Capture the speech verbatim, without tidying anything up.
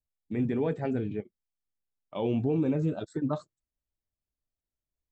من دلوقتي هنزل الجيم، او بوم نازل ألفين ضغط.